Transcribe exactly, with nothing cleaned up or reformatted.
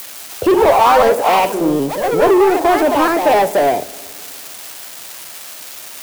People always ask me, what do you record your podcast at?